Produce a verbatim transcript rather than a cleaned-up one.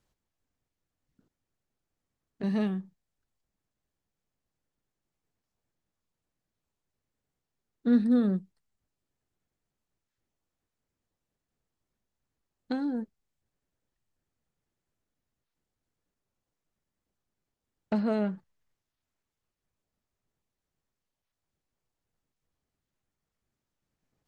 Aham. Uhum. Ah, aham.